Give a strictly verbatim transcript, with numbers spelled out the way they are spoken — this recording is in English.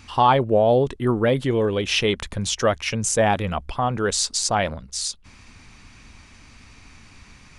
high-walled, irregularly shaped construction sat in a ponderous silence.